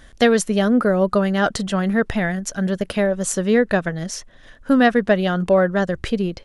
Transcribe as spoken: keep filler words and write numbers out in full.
There was the young girl going out to join her parents under the care of a severe governess, whom everybody on board rather pitied.